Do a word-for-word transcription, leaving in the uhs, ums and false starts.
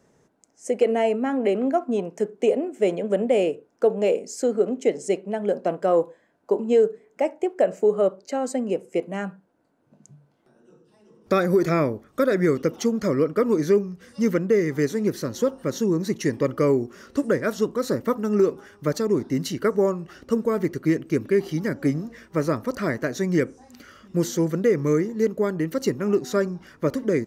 Sự kiện này mang đến góc nhìn thực tiễn về những vấn đề, công nghệ, xu hướng chuyển dịch năng lượng toàn cầu, cũng như cách tiếp cận phù hợp cho doanh nghiệp Việt Nam. Tại hội thảo, các đại biểu tập trung thảo luận các nội dung như vấn đề về doanh nghiệp sản xuất và xu hướng dịch chuyển toàn cầu, thúc đẩy áp dụng các giải pháp năng lượng và trao đổi tín chỉ carbon thông qua việc thực hiện kiểm kê khí nhà kính và giảm phát thải tại doanh nghiệp. Một số vấn đề mới liên quan đến phát triển năng lượng xanh và thúc đẩy